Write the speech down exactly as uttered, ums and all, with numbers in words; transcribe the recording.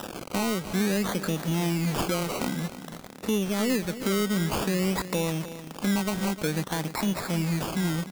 Oh, he was a good man, Miss Wilson. He was always a good and serious boy, and never hampered about a pink in his son.